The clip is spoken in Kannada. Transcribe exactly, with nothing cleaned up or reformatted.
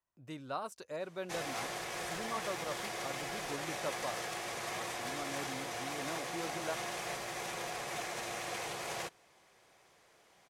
The last ಏರ್ಬೆಂಡರ್ನ cinematography ಅದ್ಭುತಗೊಳ್ಳಿತ್ತಪ್ಪ. ಆ ಸಿನಿಮಾ ನೋಡಿ ಏನೂ ಉಪಯೋಗಿಲ್ಲ.